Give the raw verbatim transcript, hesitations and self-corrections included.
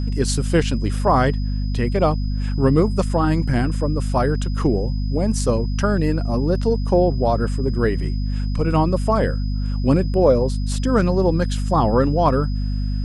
is sufficiently fried, take it up, remove the frying pan from the fire to cool. When so, turn in a little cold water for the gravy. Put it on the fire. When it boils, stir in a little mixed flour and water.